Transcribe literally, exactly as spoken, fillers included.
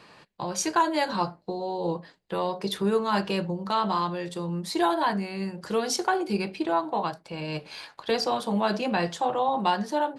어, 시간을 갖고 이렇게 조용하게 몸과 마음을 좀 수련하는 그런 시간이 되게 필요한 것 같아. 그래서 정말 네 말처럼 많은 사람들이